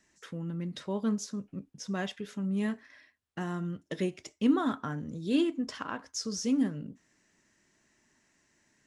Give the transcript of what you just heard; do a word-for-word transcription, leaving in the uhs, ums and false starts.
tun. Eine Mentorin zum, zum Beispiel von mir ähm, regt immer an, jeden Tag zu singen.